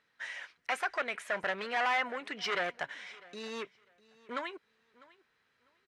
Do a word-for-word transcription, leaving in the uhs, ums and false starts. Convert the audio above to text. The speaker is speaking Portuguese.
Essa conexão, pra mim, ela é muito direta. E não importa.